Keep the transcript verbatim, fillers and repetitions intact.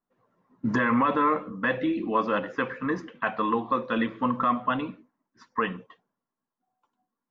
Their mother, Betty, was a receptionist at the local telephone company, Sprint.